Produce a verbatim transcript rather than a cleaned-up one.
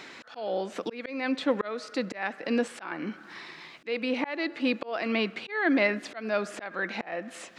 poles, leaving them to roast to death in the sun. They beheaded people and made pyramids from those severed heads.